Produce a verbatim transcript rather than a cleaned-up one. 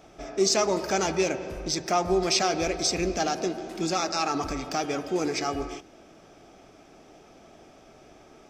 in shagon kana biyar jika goma sha biyar ishirin talatin to za a ƙara maka jika biyar kowane shago.